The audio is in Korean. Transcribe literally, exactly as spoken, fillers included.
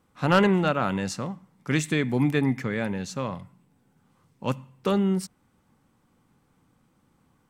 하나님 나라 안에서 그리스도의 몸된 교회 안에서 어떤